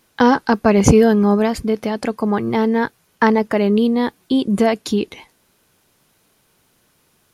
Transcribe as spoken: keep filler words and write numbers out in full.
Ha aparecido en obras de teatro como "Nana", "Anna Karenina" y "The Kid".